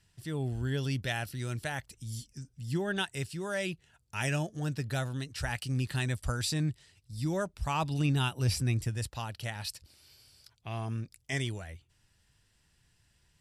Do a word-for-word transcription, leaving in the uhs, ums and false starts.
I feel really bad for you. In fact, you're not, if you're a, I don't want the government tracking me kind of person, you're probably not listening to this podcast. Um, anyway,